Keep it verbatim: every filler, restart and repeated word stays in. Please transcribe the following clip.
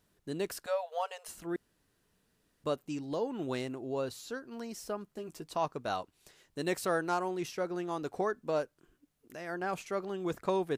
The Knicks go one and three, but the lone win was certainly something to talk about. The Knicks are not only struggling on the court, but they are now struggling with COVID.